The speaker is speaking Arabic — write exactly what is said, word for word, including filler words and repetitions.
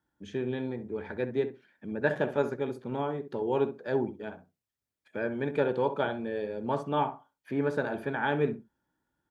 ماشين ليرنينج والحاجات ديت اما دخل فيها الذكاء الاصطناعي اتطورت قوي يعني. فمين كان يتوقع ان مصنع فيه مثلا ألفين عامل